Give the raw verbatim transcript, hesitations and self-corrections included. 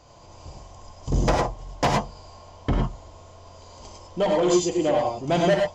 Not wasted if you know how. Remember?